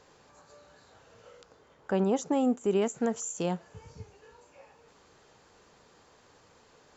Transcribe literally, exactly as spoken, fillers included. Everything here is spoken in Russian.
конечно интересно все